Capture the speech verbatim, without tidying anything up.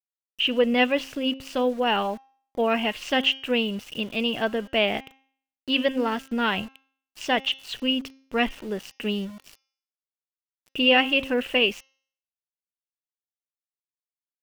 She would never sleep so well or have such dreams in any other bed, even last night, such sweet, breathless dreams. Pia hid her face